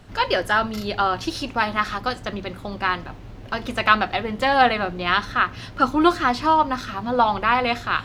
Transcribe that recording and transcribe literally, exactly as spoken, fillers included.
ก็เดี๋ยวจะมีเอ่อที่คิดไว้นะคะก็จะมีเป็นโครงการแบบกิจกรรมแบบแอดเวนเจอร์อะไรแบบนี้ค่ะเผื่อคุณลูกค้าชอบนะคะมาลองได้เลยค่ะ